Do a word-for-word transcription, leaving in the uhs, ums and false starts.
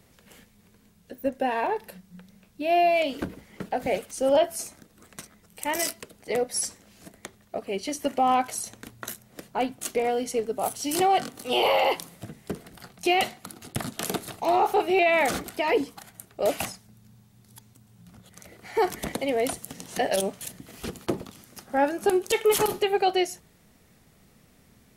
the back. Yay! Okay, so let's kind of, oops. Okay, it's just the box. I barely saved the box. So you know what? Yeah! Get off of here! Yay! Oops. Anyways, uh-oh. We're having some technical difficulties.